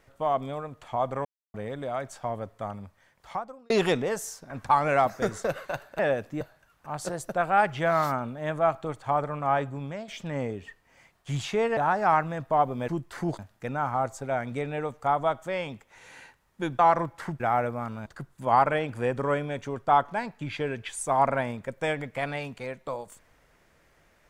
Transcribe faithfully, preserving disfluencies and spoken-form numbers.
Մեր թադրոն էլի այդ ցավը տանում։ Թադրոն եղել ես, ընդհանրապես։ Այդ ասես տղա ջան, այն վաղ որ թադրոն այգու մեջն էր, գիշերը այ Արմեն պապը մեր թուխ գնա հարցրա, ընկերներով կավակվենք, բարու թուր արևանը, վառենք վեդրոյի մեջ որ տակնենք, գիշերը չսառենք, այդտեղ կգնենք երթով։